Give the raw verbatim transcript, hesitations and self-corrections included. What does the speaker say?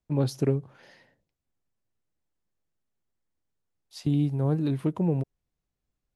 Mostró, sí, no, él, él fue como, mu-